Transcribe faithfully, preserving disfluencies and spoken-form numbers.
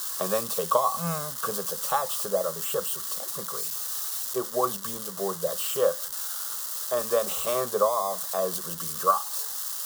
and then take off because mm. it's attached to that other ship. So technically, it was beamed aboard that ship and then handed off as it was being dropped.